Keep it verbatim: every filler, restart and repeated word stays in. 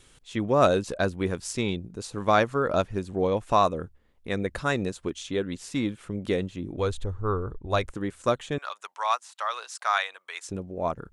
She was, as we have seen, the survivor of his royal father, and the kindness which she had received from Genji was to her like the reflection of the broad starlit sky in a basin of water.